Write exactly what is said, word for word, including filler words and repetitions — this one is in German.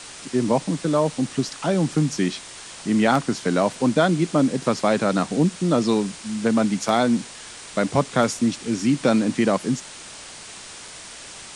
im Wochenverlauf und plus dreiundfünfzig im Jahresverlauf. Und dann geht man etwas weiter nach unten. Also wenn man die Zahlen beim Podcast nicht sieht, dann entweder auf Instagram